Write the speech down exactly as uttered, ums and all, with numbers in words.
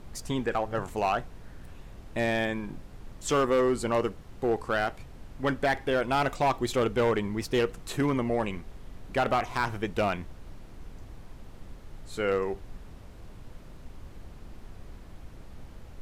sixteen that I'll never fly, and servos and other bull crap. Went back there at nine o'clock. We started building. We stayed up to two in the morning. Got about half of it done. So